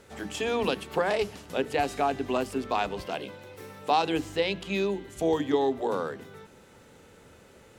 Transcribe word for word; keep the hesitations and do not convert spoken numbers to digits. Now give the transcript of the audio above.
Chapter two, let's pray. Let's ask God to bless this Bible study. Father, thank you for your word.